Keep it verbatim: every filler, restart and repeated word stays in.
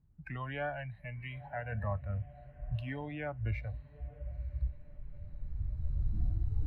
Gloria and Henry had a daughter, Gioia Bishop.